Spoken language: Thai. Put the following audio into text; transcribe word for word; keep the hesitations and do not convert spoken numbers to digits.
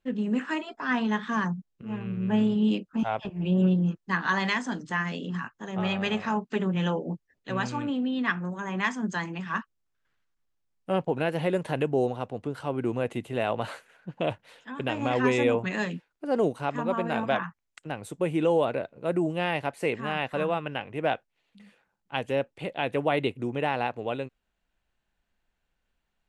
เดี๋ยวนี้ไม่ค่อยได้ไปแล้วค่ะอืยังไม่มไม่ครับเห็นมีหนังอะไรน่าสนใจค่ะก็เลยอ่ไม่ไม่ได้เข้าาไปดูในโรงหรือือว่าช่วงนี้มมีหนังโรงอะไรน่าสนใจไหมคะเออผมน่าจะให้เรื่อง Thunderbolt ครับผมเพิ่งเข้าไปดูเมื่ออาทิตย์ที่แล้วมา อ๋อ เป็นหนังมาเวเป็นไงคะสนุลกไหมเอ่ยก็สนุกครับมันก็ค่ะมาเป็นหนังแบบเวลค่ะหนังซูเปอร์ฮีโร่อะก็ดูง่ายครับเสพค่ะง่ายเขาเรียกว่าค่ะมันหนังที่แบบอาจจะเพอาจจะวัยเด็กดูไม่ได้แล้วผมว่าเรื่อง